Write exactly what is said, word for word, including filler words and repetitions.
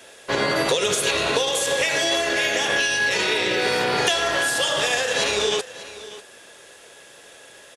Con los tambos que mueven a